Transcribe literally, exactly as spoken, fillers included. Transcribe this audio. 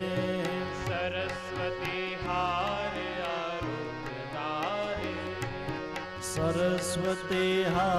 सरस्वती हार आरुद्रतारे, सरस्वती हार